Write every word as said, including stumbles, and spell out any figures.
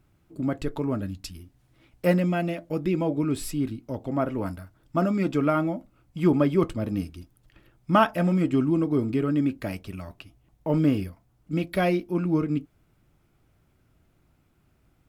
kuma teko Lwanda nitie. En ema ne odhi ma ogolo siri oko mar Lwanda, mano miyo jolang'o yo mayot mar nege. Ma emomiyo joluo nogoyo ngero ni Mikai Kiloki. Omiyo Mikai oluor ni